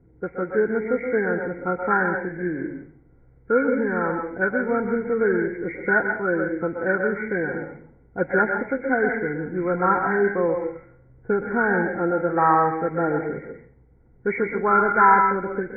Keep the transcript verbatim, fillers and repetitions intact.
the forgiveness of sins is my crying to you. Through him, everyone who believes is set free from every sin, a justification you were not able to obtain under the laws of Moses. This is the word of God for the people.